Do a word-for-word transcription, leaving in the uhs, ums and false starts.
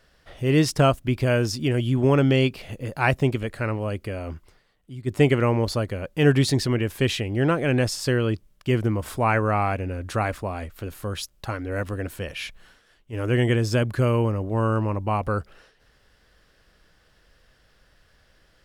It is tough because, you know, you want to make, I think of it kind of like, a, you could think of it almost like a, introducing somebody to fishing. You're not going to necessarily give them a fly rod and a dry fly for the first time they're ever going to fish. You know, they're going to get a Zebco and a worm on a bobber.